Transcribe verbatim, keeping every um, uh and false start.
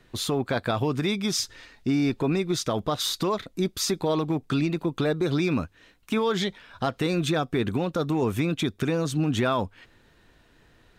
Eu sou o Cacá Rodrigues e comigo está o pastor e psicólogo clínico Kleber Lima, que hoje atende à pergunta do ouvinte transmundial.